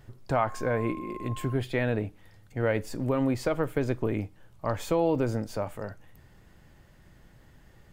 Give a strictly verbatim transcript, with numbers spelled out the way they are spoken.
talks uh, in True Christianity. He writes, when we suffer physically, our soul doesn't suffer.